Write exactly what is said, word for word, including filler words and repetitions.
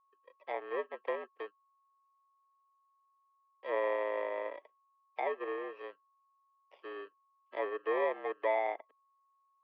ao mesmo tempo, é, a igreja que ajudou a mudar